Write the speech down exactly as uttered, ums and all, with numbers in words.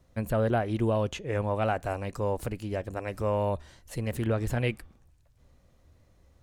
Zaudela hiru ahots egongo gala eta nahiko frikiak eta nahiko zinefiloak izanik,